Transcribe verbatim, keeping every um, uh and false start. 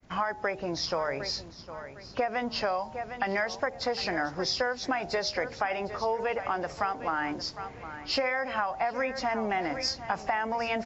Heartbreaking stories. Kevin Cho, a nurse practitioner who serves my district fighting COVID on the front lines, shared how every ten minutes a family and